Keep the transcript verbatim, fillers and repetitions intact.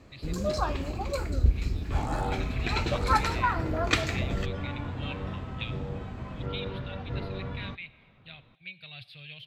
Kiinnostaa, mitä sille kävi ja minkälaista se on joskus.